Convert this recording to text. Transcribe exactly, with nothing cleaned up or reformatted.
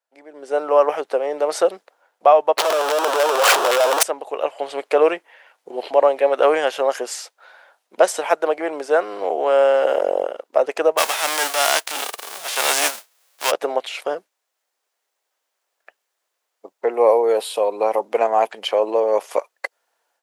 اجيب الميزان اللي هو الواحد وتمانين ده مثلا، بقعد بتمرن جامد اوي، يعني مثلا باكل الف وخمسمية كالوري وبتمرن جامد اوي عشان اخس بس لحد ما اجيب الميزان، وبعد كده بقى بحمل بقى اكل عشان ازيد وقت الماتش، فاهم؟ حلو اوي يا اسطى، والله ربنا معاك ان شاء الله ويوفقك.